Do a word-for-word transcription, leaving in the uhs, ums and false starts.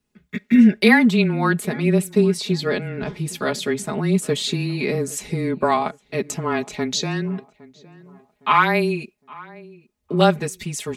Erin Jean Ward sent me this piece. She's written a piece for us recently, so she is who brought it to my attention. I I love this piece for